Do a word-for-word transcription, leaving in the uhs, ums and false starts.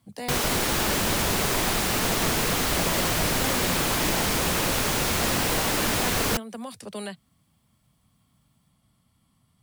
Mutta ei... on mahtava tunne